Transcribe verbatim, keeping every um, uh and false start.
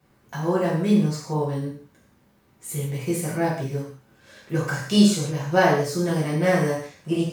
ahora menos joven. Se envejece rápido. Los casquillos, las balas, una granada,